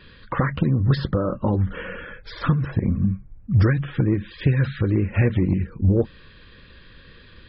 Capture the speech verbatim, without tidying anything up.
crackling whisper of something dreadfully, fearfully heavy walking.